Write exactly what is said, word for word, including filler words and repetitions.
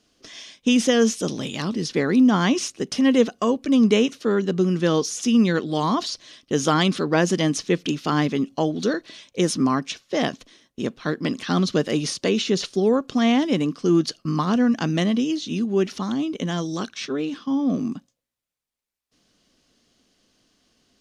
He says the layout is very nice. The tentative opening date for the Boonville Senior Lofts, designed for residents fifty-five and older, is March fifth. The apartment comes with a spacious floor plan. It includes modern amenities you would find in a luxury home.